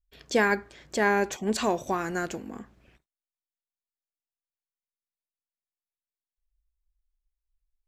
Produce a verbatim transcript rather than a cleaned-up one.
加加虫草花那种吗？